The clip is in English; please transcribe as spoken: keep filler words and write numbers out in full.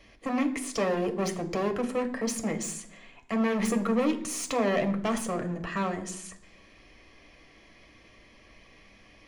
The next day was the day before Christmas, and there was a great stir and bustle in the palace.